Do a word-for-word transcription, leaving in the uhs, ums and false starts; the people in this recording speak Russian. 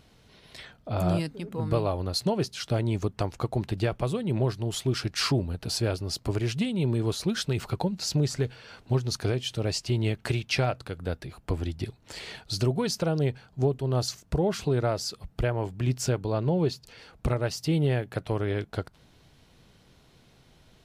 Нет, не помню. Была у нас новость, что они вот там в каком-то диапазоне можно услышать шум. Это связано с повреждением, его слышно, и в каком-то смысле можно сказать, что растения кричат, когда ты их повредил. С другой стороны, вот у нас в прошлый раз прямо в Блице была новость про растения, которые как